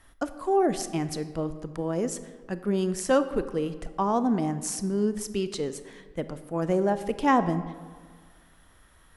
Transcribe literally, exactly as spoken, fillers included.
"Of course," answered both the boys, agreeing so quickly to all the man's smooth speeches that before they left the cabin